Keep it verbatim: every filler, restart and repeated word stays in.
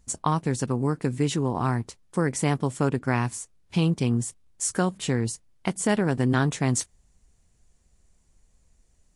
authors of a work of visual art, for example photographs, paintings, sculptures, et cetera. The non-trans